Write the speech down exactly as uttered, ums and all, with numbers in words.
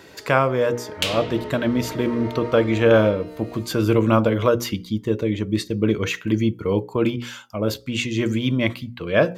Hezká věc. Jo? A teďka nemyslím to tak, že pokud se zrovna takhle cítíte, takže byste byli oškliví pro okolí, ale spíš, že vím, jaký to je